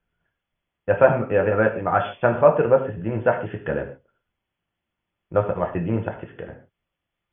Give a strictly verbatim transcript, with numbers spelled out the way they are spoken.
يا فهم يا يا- عشان خاطر بس تديني مساحتي في الكلام. لو سمحت تديني مساحتي في الكلام.